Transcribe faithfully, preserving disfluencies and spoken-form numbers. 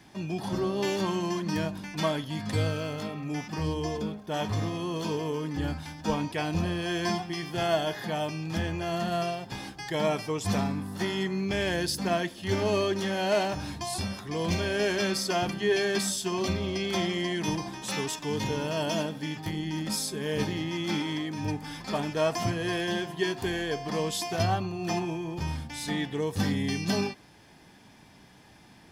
Μου χρόνια, μαγικά μου πρώτα χρόνια, που αν κι αν ελπίδα χαμένα, καθώς τα ανθήμες στα χιόνια, σαν χλωμές αυγές ονείρου, στο σκοτάδι της ερήμου, πάντα φεύγετε μπροστά μου, σύντροφοι μου.